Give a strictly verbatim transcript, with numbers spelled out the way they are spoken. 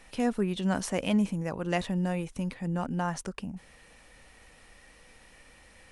Careful you do not say anything that would let her know you think her not nice looking.